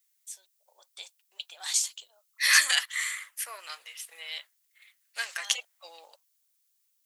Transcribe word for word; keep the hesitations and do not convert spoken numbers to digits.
ずっと追って見てましたけど。そうなんですね。なんかはい結構